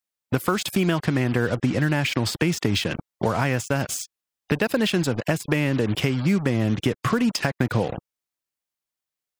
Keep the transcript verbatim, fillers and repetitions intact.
the first female commander of the International Space Station, or I S S. The definitions of S-band and Ku band get pretty technical.